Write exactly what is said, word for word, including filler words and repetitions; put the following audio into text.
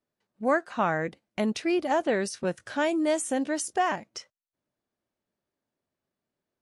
Work hard and treat others with kindness and respect.